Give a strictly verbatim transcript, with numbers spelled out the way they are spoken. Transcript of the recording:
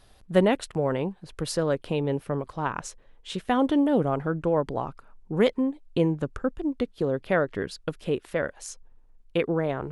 The next morning, as Priscilla came in from a class, she found a note on her door block, written in the perpendicular characters of Kate Ferris. It ran,